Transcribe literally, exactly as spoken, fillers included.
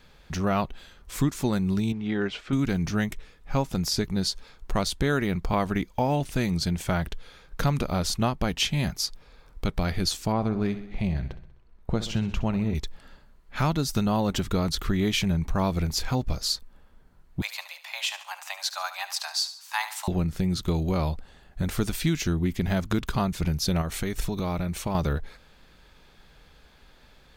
drought, fruitful and lean years, food and drink, health and sickness, prosperity and poverty, all things, in fact, come to us not by chance, but by his fatherly hand. Question twenty-eight. How does the knowledge of God's creation and providence help us? We can be patient when things go against us, thankful when things go well, and for the future we can have good confidence in our faithful God and Father.